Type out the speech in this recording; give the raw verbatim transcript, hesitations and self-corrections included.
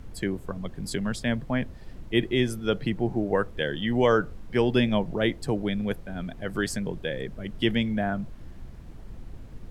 too from a consumer standpoint. It is the people who work there. You are building a right to win with them every single day by giving them